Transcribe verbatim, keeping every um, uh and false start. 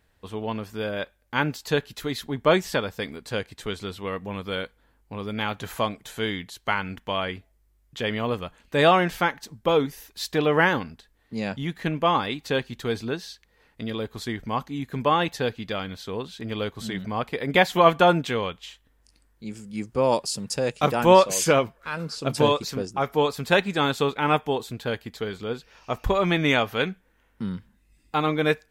were one of the and turkey twizzlers. We both said, I think, that turkey twizzlers were one of the one of the now defunct foods banned by Jamie Oliver. They are, in fact, both still around. Yeah, you can buy turkey twizzlers in your local supermarket. You can buy turkey dinosaurs in your local mm. supermarket. And guess what I've done, George? You've you've bought some turkey I've dinosaurs bought some, and some I've turkey some, twizzlers. I've bought some turkey dinosaurs and I've bought some turkey twizzlers. I've put them in the oven, mm. and I'm going to